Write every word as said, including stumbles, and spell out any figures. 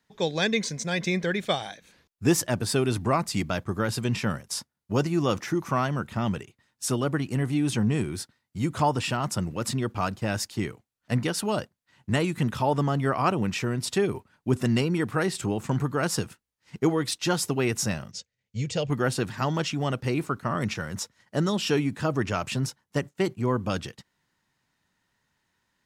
Local lending since nineteen thirty-five. This episode is brought to you by Progressive Insurance. Whether you love true crime or comedy, celebrity interviews or news, you call the shots on what's in your podcast queue. And guess what? Now you can call them on your auto insurance too with the Name Your Price tool from Progressive. It works just the way it sounds. You tell Progressive how much you want to pay for car insurance, and they'll show you coverage options that fit your budget.